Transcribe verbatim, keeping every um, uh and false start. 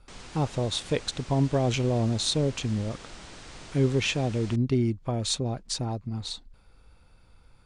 Athos fixed upon Bragelonne a searching look, overshadowed indeed by a slight sadness.